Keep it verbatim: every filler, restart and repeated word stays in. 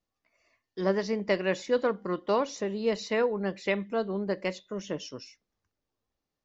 La desintegració del protó seria ser un exemple d'un d'aquests processos.